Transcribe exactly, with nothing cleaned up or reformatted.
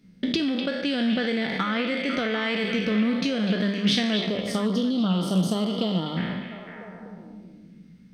നൂറ്റി മുപ്പത്തി ഒൻപതിന് ആയിരത്തി തൊള്ളായിരത്തി തൊണ്ണൂറ്റി ഒൻപത് നിമിഷങ്ങൾക്ക് സൗജന്യമായി സംസാരിക്കാനാണ്.